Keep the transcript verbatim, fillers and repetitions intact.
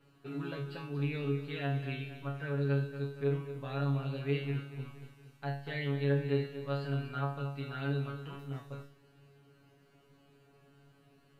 உள்ளச்சம் உடையோருக்கே அன்றி மற்றவர்களுக்கு பெரும் பாரமாகவே இருக்கும். அத்தியாயம் இரண்டு வசனம் நாற்பத்தி நாலு மற்றும் நாற்பத்தி